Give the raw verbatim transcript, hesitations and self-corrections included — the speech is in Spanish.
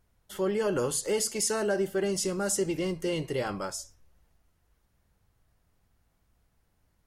Foliolos es quizá la diferencia más evidente entre ambas.